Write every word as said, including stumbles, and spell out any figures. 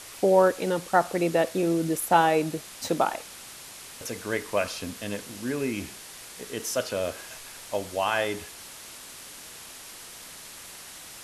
for in a property that you decide to buy? That's a great question. And it really, it's such a, a wide